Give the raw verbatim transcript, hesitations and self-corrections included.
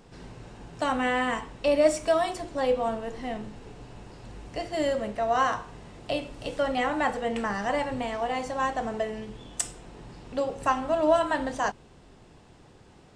ต่อมา it is going to play ball with him ก็คือเหมือนกับว่าไอไอตัวเนี้ยมันอาจจะเป็นหมาก็ได้เป็นแมวก็ได้ใช่ป่ะแต่มันเป็นดูฟังก็รู้ว่ามันเป็นสัตว์